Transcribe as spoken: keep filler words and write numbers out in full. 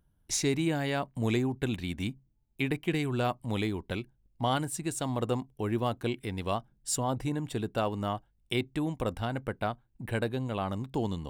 ശരിയായ മുലയൂട്ടൽ രീതി, ഇടയ്ക്കിടെയുള്ള മുലയൂട്ടൽ, മാനസിക സമ്മർദ്ദം ഒഴിവാക്കൽ എന്നിവ സ്വാധീനം ചെലുത്താവുന്ന ഏറ്റവും പ്രധാനപ്പെട്ട ഘടകങ്ങളാണെന്ന് തോന്നുന്നു.